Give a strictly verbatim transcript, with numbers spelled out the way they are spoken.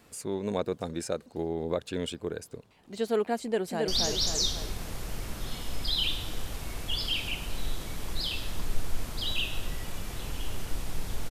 Su, numai tot am visat cu vaccinul și cu restul. Deci o să lucrați și de Rusalii. Și de Rusalii.